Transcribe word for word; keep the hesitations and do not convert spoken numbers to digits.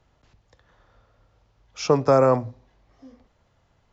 шантарам